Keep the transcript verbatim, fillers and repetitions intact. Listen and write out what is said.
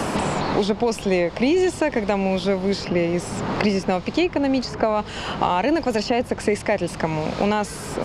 Уже после кризиса, когда мы уже вышли из кризисного пике экономического, рынок возвращается к соискательскому. У нас